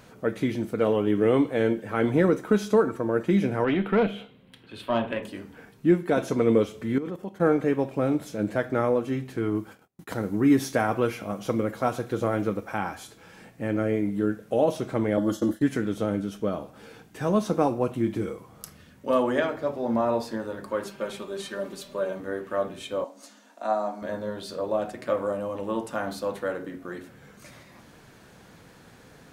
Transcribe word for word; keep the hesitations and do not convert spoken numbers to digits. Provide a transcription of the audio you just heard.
Artesian Fidelity Room, and I'm here with Chris Thornton from Artesian. How are you, Chris? Just fine, thank you. You've got some of the most beautiful turntable plinths and technology to kind of reestablish uh, some of the classic designs of the past. And I, you're also coming out with some future designs as well. Tell us about what you do. Well, we have a couple of models here that are quite special this year on display. I'm very proud to show. Um, and there's a lot to cover, I know, in a little time, so I'll try to be brief.